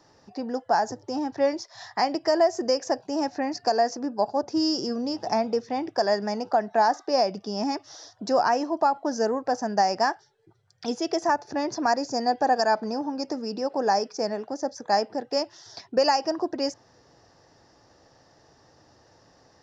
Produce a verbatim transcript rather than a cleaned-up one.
Look पा सकते हैं फ्रेंड्स। एंड कलर्स देख सकते हैं फ्रेंड्स, कलर्स भी बहुत ही यूनिक एंड डिफरेंट कलर मैंने कंट्रास्ट पे ऐड किए हैं, जो आई होप आपको ज़रूर पसंद आएगा। इसी के साथ फ्रेंड्स हमारे चैनल पर अगर आप न्यू होंगे तो वीडियो को लाइक, चैनल को सब्सक्राइब करके बेल आइकन को प्रेस